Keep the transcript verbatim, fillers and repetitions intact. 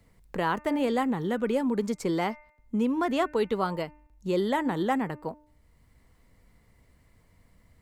பிரார்த்தனை எல்லாம் நல்லபடியா முடிஞ்சுச்சுல்ல? நிம்மதியா போயிட்டு வாங்க. எல்லாம் நல்லா நடக்கும்.